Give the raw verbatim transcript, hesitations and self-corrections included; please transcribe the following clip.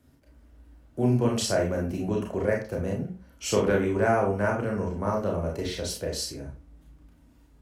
Un bonsai mantingut correctament sobreviurà a un arbre normal de la mateixa espècie.